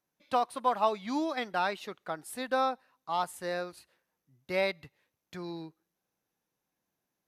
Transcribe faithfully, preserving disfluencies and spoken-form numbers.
talks about how you and I should consider ourselves dead to